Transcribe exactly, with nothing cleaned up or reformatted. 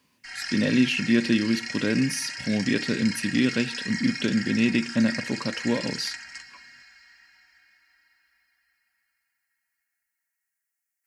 Spinelli studierte Jurisprudenz, promovierte im Zivilrecht und übte in Venedig eine Advokatur aus.